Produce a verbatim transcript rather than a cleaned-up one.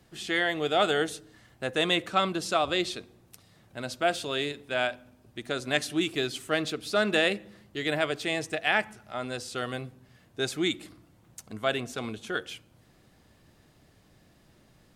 sharing with others that they may come to salvation. And especially that because next week is Friendship Sunday, you're going to have a chance to act on this sermon this week, inviting someone to church.